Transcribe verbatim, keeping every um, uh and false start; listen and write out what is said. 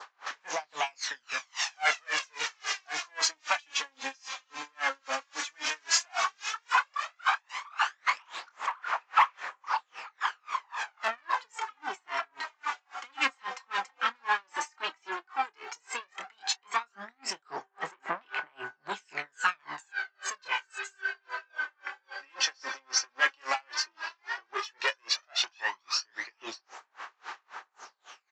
Black speaker vibrating and causing pressure changes in the air above, which we hear as sound. And not just any sound. David's had time to analyse the squeaks he recorded to see if the beach is as musical as its nickname, Whistling Sands, suggests. The interesting thing is the regularity at which we get these pressure changes. We get these